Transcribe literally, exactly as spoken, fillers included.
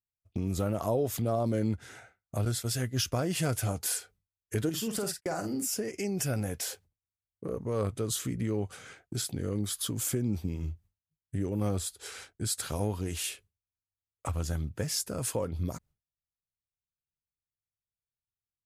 seine Aufnahmen, alles, was er gespeichert hat. Er durchsucht das ganze Internet. Aber das Video ist nirgends zu finden. Jonas ist traurig. Aber sein bester Freund Max